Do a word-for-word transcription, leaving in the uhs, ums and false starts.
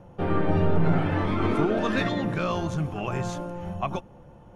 For all the little girls and boys, I've got